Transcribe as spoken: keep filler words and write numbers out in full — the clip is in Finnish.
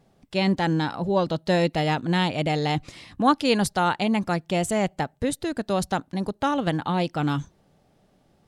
kentän huoltotöitä ja näin edelleen. Mua kiinnostaa ennen kaikkea se, että pystyykö tuosta niin kuin talven aikana